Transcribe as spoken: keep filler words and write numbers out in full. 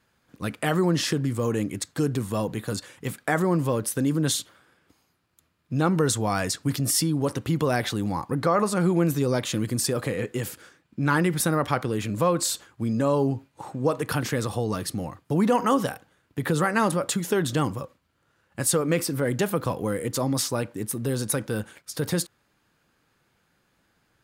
Like, everyone should be voting. It's good to vote, because if everyone votes, then even just numbers-wise, we can see what the people actually want. Regardless of who wins the election, we can see, okay, if ninety percent of our population votes, we know what the country as a whole likes more. But we don't know that, because right now it's about two-thirds don't vote. And so it makes it very difficult, where it's almost like it's there's it's like the statistic.